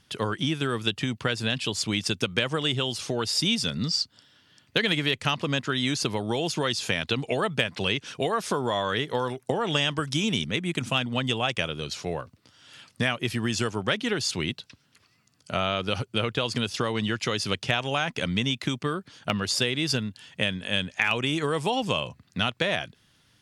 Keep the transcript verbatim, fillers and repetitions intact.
or either of the two presidential suites at the Beverly Hills Four Seasons, they're going to give you a complimentary use of a Rolls-Royce Phantom or a Bentley or a Ferrari or or a Lamborghini. Maybe you can find one you like out of those four. Now, if you reserve a regular suite, uh, the the hotel is going to throw in your choice of a Cadillac, a Mini Cooper, a Mercedes, and and an Audi or a Volvo. Not bad.